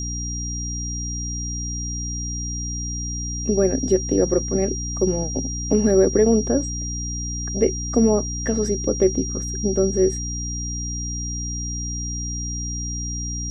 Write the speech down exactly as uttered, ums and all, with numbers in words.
Bueno, yo te iba a proponer como un juego de preguntas, de como casos hipotéticos. Entonces,